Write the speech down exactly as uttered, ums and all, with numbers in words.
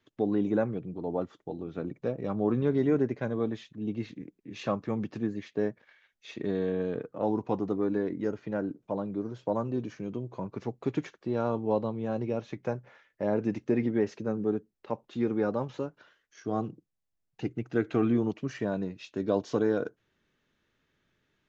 Futbolla ilgilenmiyordum, global futbolla özellikle. Ya Mourinho geliyor dedik, hani böyle ş- ligi ş- şampiyon bitiririz işte. Ş- e, Avrupa'da da böyle yarı final falan görürüz falan diye düşünüyordum. Kanka çok kötü çıktı ya bu adam, yani gerçekten eğer dedikleri gibi eskiden böyle top tier bir adamsa şu an teknik direktörlüğü unutmuş yani. İşte Galatasaray'a